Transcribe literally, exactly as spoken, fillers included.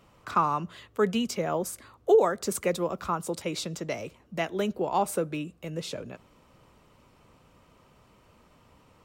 com for details or to schedule a consultation today. That link will also be in the show notes.